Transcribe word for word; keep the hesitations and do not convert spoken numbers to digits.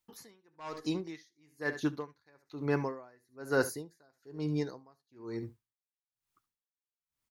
thing about English is that you don't have to memorize whether things are feminine or masculine.